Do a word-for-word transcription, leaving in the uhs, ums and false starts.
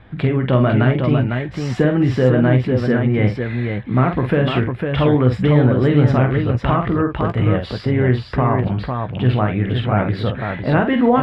Okay, we're talking about nineteen seventy-seven, nineteen seventy-eight. My professor told us then that Leland ciphers are popular, but they have serious problems, just like you described. So, and I've been watching.